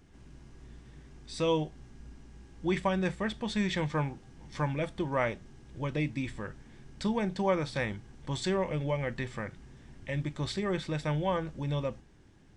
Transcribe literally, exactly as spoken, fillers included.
So we find the first position from, from left to right where they differ. two and two are the same, but zero and one are different. And because zero is less than one, we know that